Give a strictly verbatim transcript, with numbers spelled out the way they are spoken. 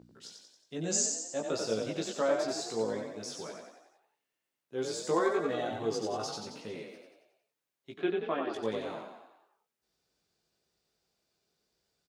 In this episode, he describes his story this way. There's a story of a man who was lost in a cave. He couldn't find his way out.